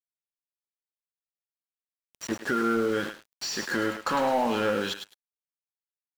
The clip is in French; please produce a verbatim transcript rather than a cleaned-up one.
C'est que, c'est que quand euh,